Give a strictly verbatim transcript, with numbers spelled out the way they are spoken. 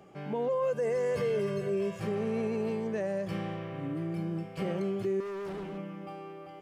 more than anything that you can do.